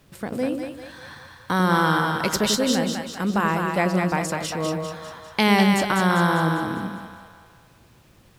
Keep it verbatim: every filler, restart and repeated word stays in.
differently, um, especially men. I'm bi. You guys know I'm bisexual, and um,